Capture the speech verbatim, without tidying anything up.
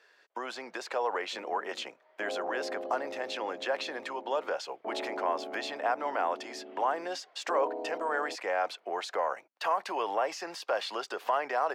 bruising, discoloration, or itching. There's a risk of unintentional injection into a blood vessel, which can cause vision abnormalities, blindness, stroke, temporary scabs, or scarring. Talk to a licensed specialist to find out